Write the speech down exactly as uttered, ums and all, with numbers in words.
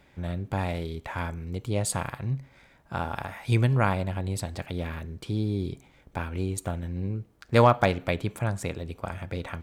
นั้นไปทำนิตยสาร uh, Human Rights นะคะนิตยสารจักรยานที่ปารีสตอนนั้นเรียกว่าไปไปที่ฝรั่งเศสเลยดีกว่าไปท